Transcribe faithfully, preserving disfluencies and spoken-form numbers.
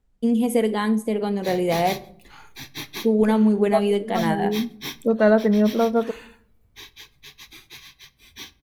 finge ser gángster cuando en realidad tuvo una muy buena vida en Canadá. Total, ha tenido plata.